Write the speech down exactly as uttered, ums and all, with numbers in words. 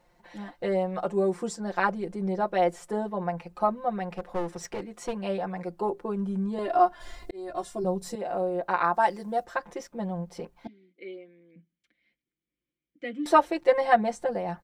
Ja. Øhm, og du har jo fuldstændig ret i, at det netop er et sted, hvor man kan komme, og man kan prøve forskellige ting af, og man kan gå på en linje, og øh, også få lov til at, øh, at arbejde lidt mere praktisk med nogle ting. Mm. Øhm, da du så fik denne her mesterlærer,